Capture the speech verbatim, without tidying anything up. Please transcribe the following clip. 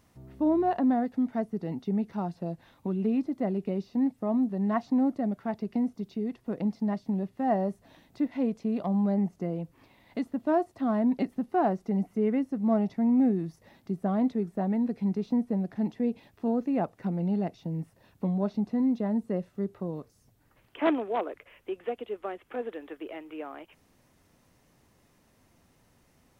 Former American President Jimmy Carter will lead a delegation from the National Democratic Institute for International Affairs to Haiti on Wednesday. It's the first time, it's the first in a series of monitoring moves designed to examine the conditions in the country for the upcoming elections. From Washington, Jan Ziff reports. Ken Wallach, the Executive Vice President of the N D I,